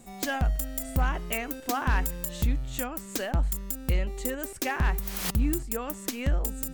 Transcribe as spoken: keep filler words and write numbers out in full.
jump, slide and fly. Shoot yourself into the sky. Use your skills,